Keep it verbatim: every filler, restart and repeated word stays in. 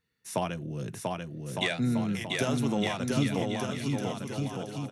thought it would. Thought it would. Thought, yeah, thought, mm, thought, yeah. It does with a lot yeah. of people. Does with a lot of people.